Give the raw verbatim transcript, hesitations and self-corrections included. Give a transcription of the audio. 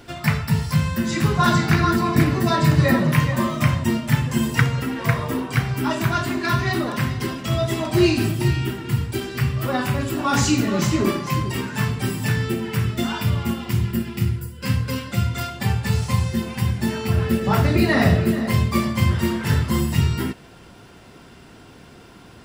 Mașinile, știu. Foarte bine!